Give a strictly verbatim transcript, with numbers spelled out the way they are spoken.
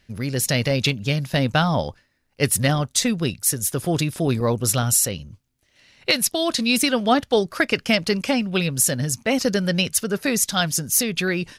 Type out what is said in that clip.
Real estate agent Yanfei Bao. It's now two weeks since the forty-four-year-old was last seen. In sport, New Zealand white ball cricket captain Kane Williamson has batted in the nets for the first time since surgery